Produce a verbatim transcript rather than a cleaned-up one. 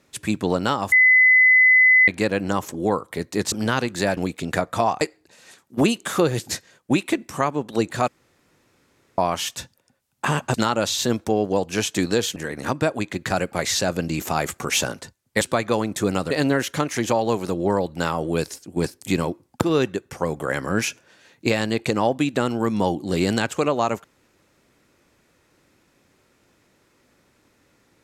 people enough to get enough work. It, it's not exactly we can cut costs. We could, we could probably cut cost. Uh, not a simple, well, just do this. I bet we could cut it by seventy-five percent. It's by going to another. And there's countries all over the world now with, with, you know, good programmers, and it can all be done remotely. And that's what a lot of